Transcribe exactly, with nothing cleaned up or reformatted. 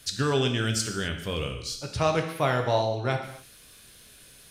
Girl in your Instagram photos. Atomic Fireball rap